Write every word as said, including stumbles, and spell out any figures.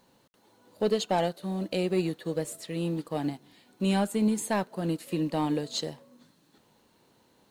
خودش براتون عیب یوتیوب استریم میکنه. نیازی نیست صبر کنید فیلم دانلود شه.